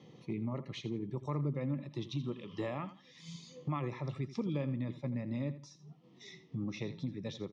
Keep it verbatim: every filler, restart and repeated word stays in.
في المركب الشبابي بقرب بعنوان التجديد والإبداع. معرض يحضر فيه ثلة من الفنانات المشاركين في درس